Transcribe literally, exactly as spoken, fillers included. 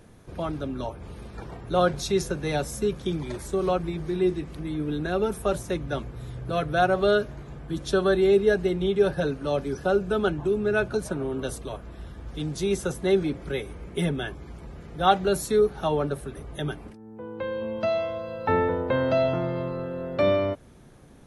upon them, Lord. Lord Jesus, they are seeking you. So Lord, we believe that you will never forsake them. Lord, wherever, whichever area they need your help, Lord, you help them and do miracles and wonders, Lord. In Jesus' name we pray. Amen. God bless you. Have a wonderful day. Amen.